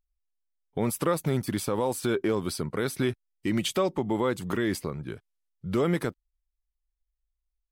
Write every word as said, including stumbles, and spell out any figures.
Он страстно интересовался Элвисом Пресли и мечтал побывать в Грейсленде, доме,